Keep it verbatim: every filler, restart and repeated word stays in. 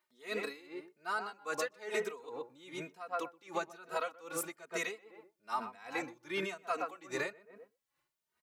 ಏನ್ರಿ ನಾನ್ ನನ್ ಬಜೆಟ್ ಹೇಳಿದ್ರು ನೀವ್ ಇಂಥ ತುಟ್ಟಿ ವಜ್ರದ ಹರಳು ತೋರಿಸ್ಲಿಕ್ಕತ್ತೀರಿ? ನಾ ಮ್ಯಾಲಿಂದ ಉದ್ರೀನಿ ಅಂತ ಅನ್ಕೊಂಡಿದ್ದೀರಿ?